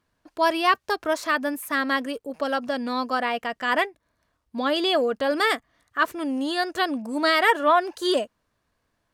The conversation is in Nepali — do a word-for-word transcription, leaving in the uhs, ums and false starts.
पर्याप्त प्रसाधन सामग्री उपलब्ध नगराएका कारण मैले होटलमा आफ्नो नियन्त्रण गुमाएर रन्किएँ।